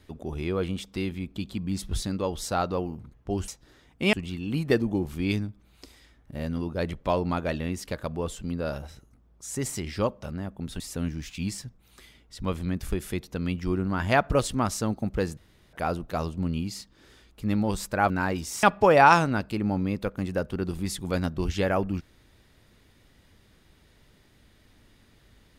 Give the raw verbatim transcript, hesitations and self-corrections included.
ocorreu, a gente teve Kiki Bispo sendo alçado ao posto de líder do governo, é, no lugar de Paulo Magalhães, que acabou assumindo a C C J, né, a Comissão de Constituição e Justiça. Esse movimento foi feito também de olho numa reaproximação com o presidente, caso Carlos Muniz, que demonstrava nas apoiar naquele momento a candidatura do vice-governador Geraldo